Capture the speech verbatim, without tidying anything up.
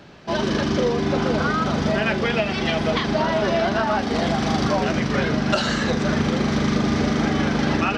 Era quella la mia battuta.